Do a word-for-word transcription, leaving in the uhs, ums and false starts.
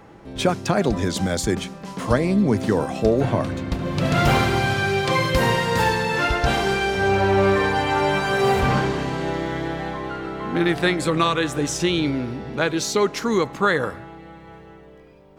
Chuck titled his message, Praying with Your Whole Heart. Many things are not as they seem. That is so true of prayer.